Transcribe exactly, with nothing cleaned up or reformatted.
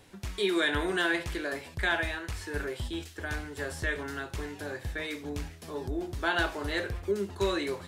Y bueno, una vez que la descargan, se registran ya sea con una cuenta de Facebook o Google, van a poner un código